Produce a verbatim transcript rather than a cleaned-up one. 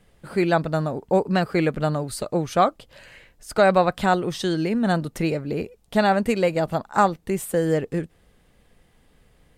skyller på denna, men skyller på denna orsak. Ska jag bara vara kall och kylig men ändå trevlig. Kan även tillägga att han alltid säger hur